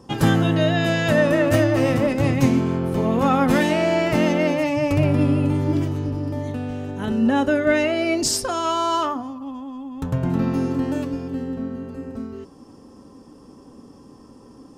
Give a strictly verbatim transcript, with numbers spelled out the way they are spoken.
Another day for rain, another rain song.